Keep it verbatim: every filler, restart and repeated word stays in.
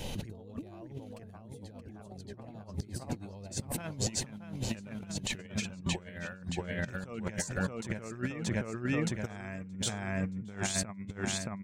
People want to sometimes you can be in a situation where where the code gets real and there's some there's some